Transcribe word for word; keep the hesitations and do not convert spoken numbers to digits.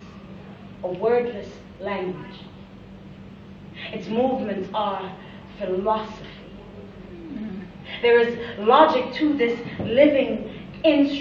a wordless language. Its movements are philosophy. There is logic to this living instrument.